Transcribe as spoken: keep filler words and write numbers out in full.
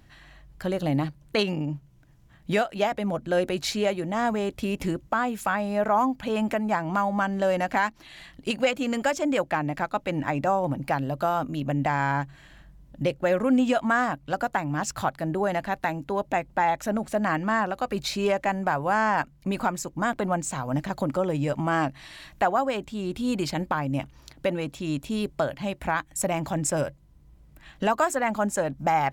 เขาเรียกอะไรนะติ่งเยอะแยะไปหมดเลยไปเชียร์อยู่หน้าเวทีถือป้ายไฟร้องเพลงกันอย่างเมามันเลยนะคะอีกเวทีนึงก็เช่นเดียวกันนะคะก็เป็นไอดอลเหมือนกันแล้วก็มีบรรดาเด็กวัยรุ่นนี่เยอะมากแล้วก็แต่งมาสคอตกันด้วยนะคะแต่งตัวแปลกๆสนุกสนานมากแล้วก็ไปเชียร์กันแบบว่ามีความสุขมากเป็นวันเสาร์นะคะคนก็เลยเยอะมากแต่ว่าเวทีที่ดิฉันไปเนี่ยเป็นเวทีที่เปิดให้พระแสดงคอนเสิร์ตแล้วก็แสดงคอนเสิร์ตแบบ